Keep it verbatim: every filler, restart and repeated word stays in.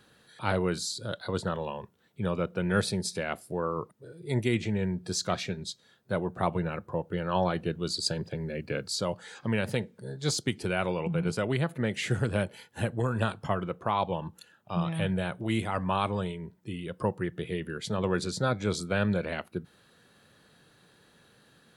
I was uh, I was not alone. You know, that the nursing staff were engaging in discussions that were probably not appropriate, and all I did was the same thing they did. So, I mean, I think, just speak to that a little mm-hmm. bit, is that we have to make sure that, that we're not part of the problem, uh, yeah. and that we are modeling the appropriate behaviors. In other words, it's not just them that have to